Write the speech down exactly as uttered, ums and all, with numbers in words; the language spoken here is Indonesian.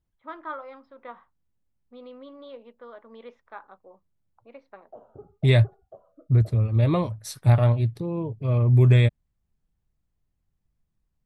Cuman kalau yang sudah mini-mini gitu, aduh miris Kak aku. Miris banget. Iya, betul. Memang sekarang itu eh, budaya